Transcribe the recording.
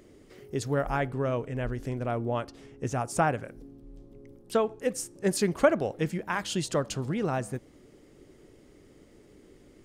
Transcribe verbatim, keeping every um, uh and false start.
is where I grow in everything that I want is outside of it. So it's, it's incredible if you actually start to realize that